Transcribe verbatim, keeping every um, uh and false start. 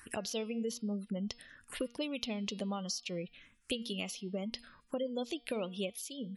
observing this movement, quickly returned to the monastery, thinking as he went what a lovely girl he had seen.